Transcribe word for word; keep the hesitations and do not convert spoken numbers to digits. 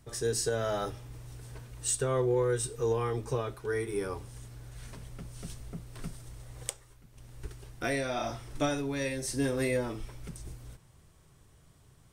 This uh, Star Wars alarm clock radio. I, uh, by the way, incidentally, um,